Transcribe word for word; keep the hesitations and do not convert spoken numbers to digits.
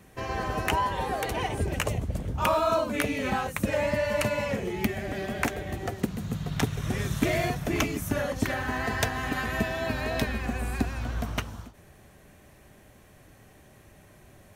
All we are saying is give peace a chance.